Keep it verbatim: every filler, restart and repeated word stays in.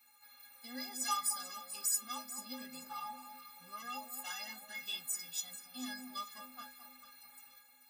There is also a small community hall, rural fire brigade station, and local park.